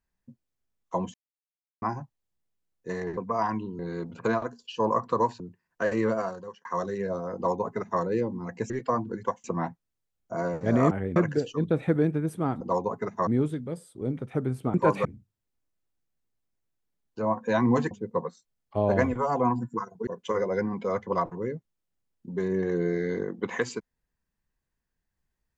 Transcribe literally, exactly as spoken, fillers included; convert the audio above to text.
او معاها. آه، بقى عن ال- بتخليني اركز في الشغل اكتر وافصل اي بقى دوشه حواليا، ضوضاء كده حواليا ما اركزش فيه، طبعا تبقى دي تحفه معايا. يعني آه، امتى تحب اركز في الشغل، امتى تحب انت تسمع ضوضاء كده حواليا ميوزك بس، وامتى تحب تسمع امتى خلاص بقى. تحب زي ما- يعني مواجهه موسيقى بس. اغاني اه بقى لو انا في العربيه بتشغل اغاني وانت راكب العربيه، ب... بتحس